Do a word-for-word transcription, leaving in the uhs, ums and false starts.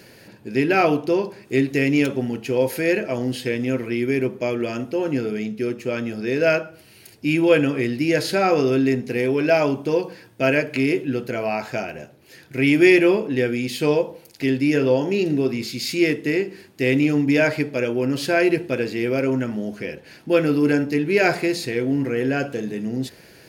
del auto, él tenía como chofer a un señor Rivero Pablo Antonio, de veintiocho años de edad, y bueno, el día sábado él le entregó el auto para que lo trabajara. Rivero le avisó que el día domingo diecisiete tenía un viaje para Buenos Aires para llevar a una mujer. Bueno, durante el viaje, según relata el denunciante,